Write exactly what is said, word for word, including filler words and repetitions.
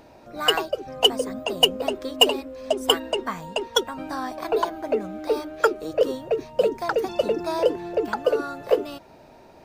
like và sẵn tiện đăng ký kênh Săn Bậy. Đồng thời anh em bình luận thêm ý kiến để kênh phát triển thêm. Cảm ơn anh em.